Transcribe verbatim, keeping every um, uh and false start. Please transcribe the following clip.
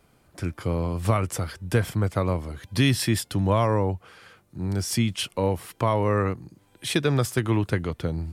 tylko walcach death metalowych. This is Tomorrow, Siege of Power. siedemnastego lutego ten